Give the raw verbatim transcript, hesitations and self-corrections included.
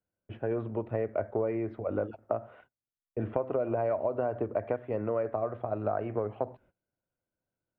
مش هيضبط هيبقى كويس والّا لأ، الفترة اللي هيقعدها هتبقى كافية إن هو يتعرّف على اللعيبة ويحط